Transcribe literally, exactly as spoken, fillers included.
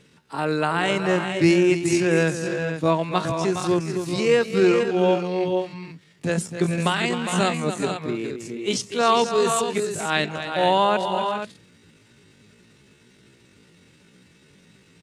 Alleine bete, warum macht ihr so einen Wirbel um das gemeinsame Gebet? Ich glaube, es gibt einen Ort,